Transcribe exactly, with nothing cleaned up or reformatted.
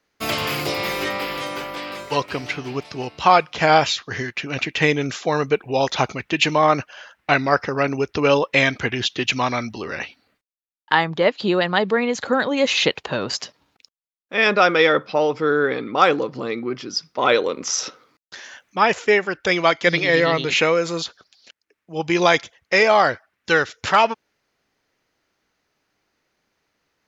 Welcome to the With the Will podcast. We're here to entertain and inform a bit while talking about Digimon. I'm Mark, I run With the Will and produce Digimon on Blu-ray. I'm DevQ, and my brain is currently a shitpost. And I'm A R Pulver, and my love language is violence. My favorite thing about getting A R on the show is, is we'll be like, A R, they're probably